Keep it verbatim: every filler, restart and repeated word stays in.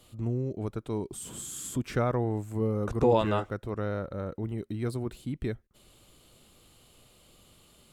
одну вот эту сучару в Кто группе, она? которая... Uh, у нее, ее зовут Хиппи.